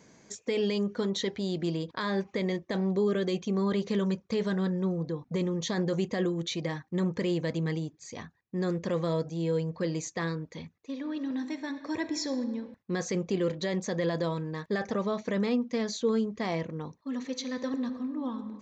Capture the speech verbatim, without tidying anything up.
stelle inconcepibili, alte nel tamburo dei timori che lo mettevano a nudo, denunciando vita lucida, non priva di malizia. Non trovò Dio in quell'istante. Di lui non aveva ancora bisogno. Ma sentì l'urgenza della donna, la trovò fremente al suo interno. O lo fece la donna con l'uomo?